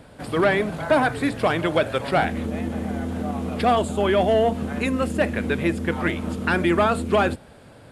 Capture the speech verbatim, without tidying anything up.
The rain, perhaps he's trying to wet the track. Charles Sawyer Hall in the second of his Caprice. Andy Rouse drives